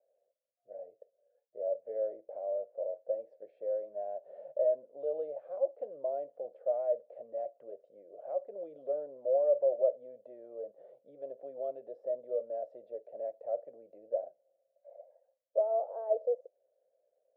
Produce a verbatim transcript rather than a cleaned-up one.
Right. Yeah, very powerful. Thanks for sharing that. And Lily, how can Mindful Tribe connect with you? How can we learn more about what you do? And even if we wanted to send you a message or connect, how could we do that? Well, I just